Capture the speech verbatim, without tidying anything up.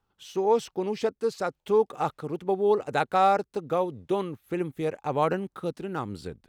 سُہ اوس کنۄہ شیتھ تہٕ ستَستتھُک اکھ رُتبہٕ وول اداکار تہٕ گوٚو دۄن فلم فیئر ایوارڈن خٲطرٕ نامزد۔